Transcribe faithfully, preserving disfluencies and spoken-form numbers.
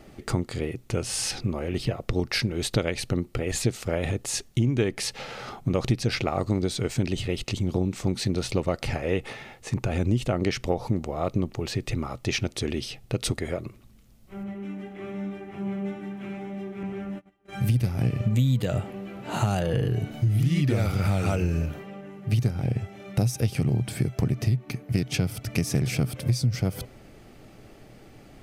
Konkret das neuerliche Abrutschen Österreichs beim Pressefreiheitsindex und auch die Zerschlagung des öffentlich-rechtlichen Rundfunks in der Slowakei sind daher nicht angesprochen worden, obwohl sie thematisch natürlich dazugehören. Widerhall. Widerhall. Widerhall. Widerhall. Das Echolot für Politik, Wirtschaft, Gesellschaft, Wissenschaft